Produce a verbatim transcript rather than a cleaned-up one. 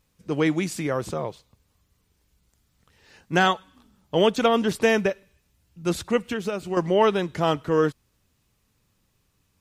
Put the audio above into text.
the way we see ourselves. Now, I want you to understand that the scripture says we're more than conquerors.